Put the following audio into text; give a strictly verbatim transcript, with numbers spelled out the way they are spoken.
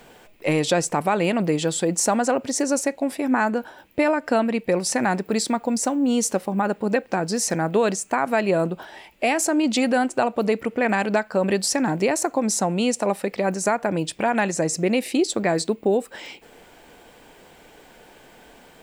é, já está valendo desde a sua edição, mas ela precisa ser confirmada pela Câmara e pelo Senado, e por isso uma comissão mista formada por deputados e senadores está avaliando essa medida antes dela poder ir para o plenário da Câmara e do Senado. E essa comissão mista ela foi criada exatamente para analisar esse benefício, o gás do povo,